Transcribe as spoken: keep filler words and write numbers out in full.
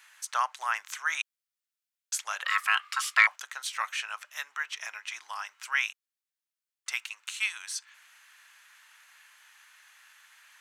Stop Line three. Led event to stop the construction of Enbridge Energy Line three. Taking cues